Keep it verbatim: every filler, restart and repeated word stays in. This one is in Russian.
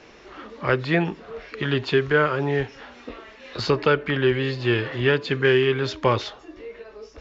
один или тебя они затопили везде, я тебя еле спас